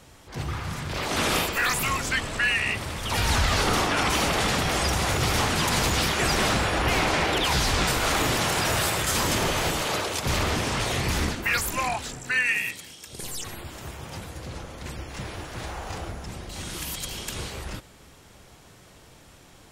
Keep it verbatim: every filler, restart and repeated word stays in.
We're losing B! We have lost B!